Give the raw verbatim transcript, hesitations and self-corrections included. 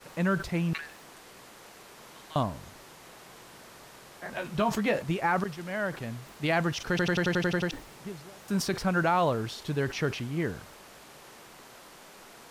entertainment alone. Don't forget, the average American, the average Christian gives less than six hundred dollars to their church a year.